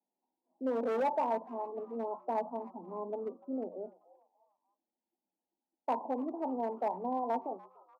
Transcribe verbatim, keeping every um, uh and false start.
หนูรู้ว่าปลายทางมันงานปลายทางของงานมันอยู่ที่หนูแต่คนที่ทำงานก่อนหน้าแล้วส่ง